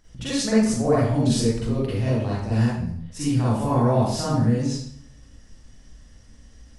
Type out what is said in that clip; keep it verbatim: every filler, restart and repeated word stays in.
Just makes the boy homesick to look ahead like that and see how far off summer is.